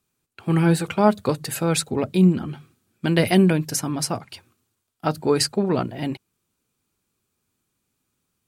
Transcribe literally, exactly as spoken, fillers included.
Hon har ju såklart gått till förskola innan, men det är ändå inte samma sak. Att gå i skolan än.